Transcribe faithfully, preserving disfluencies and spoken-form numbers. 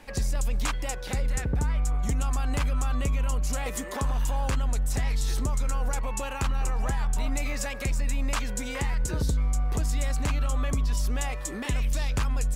yourself and get that paper. You know my nigga, my nigga don't drag. If you call my phone, I'ma text you. Smoking on rapper, but I'm not a rapper. These niggas ain't gangsta, these niggas be actors. Pussy ass nigga don't make me just smack you. Matter of fact, I'ma